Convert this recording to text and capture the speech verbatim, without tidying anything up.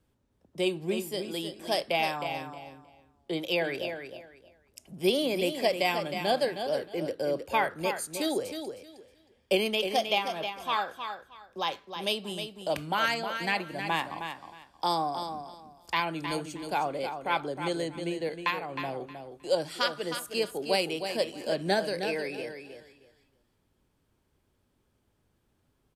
they recently, they recently cut, down cut down an area. An area. Then, then they cut they down cut another, another uh, in the, uh, part uh, next, next to it. To it. And then they and cut then they down cut a down part, part like, like maybe, maybe a mile, a mile, not even a mile. Even a mile. Um, um, I don't even know what you call that. Probably a millimeter. I don't know. A hop and a skip away, they cut another area.